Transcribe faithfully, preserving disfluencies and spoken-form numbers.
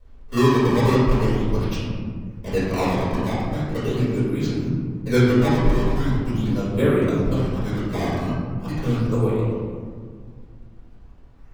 Very well.